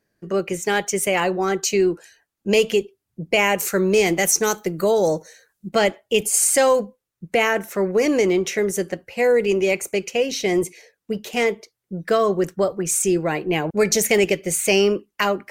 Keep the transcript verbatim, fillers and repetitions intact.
The book is not to say I want to make it bad for men. That's not the goal. But it's so bad for women in terms of the parity and the expectations. We can't go with what we see right now. We're just going to get the same outcome